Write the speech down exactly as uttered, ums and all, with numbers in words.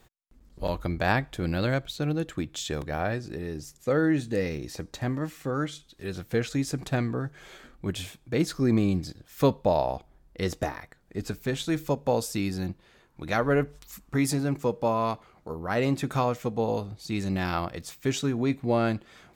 Welcome back to another episode of the Tweet Show, guys. It is Thursday, September first. It is officially September, which basically means football is back. It's officially football season. We got rid of preseason football. We're right into college football season now. It's officially week one.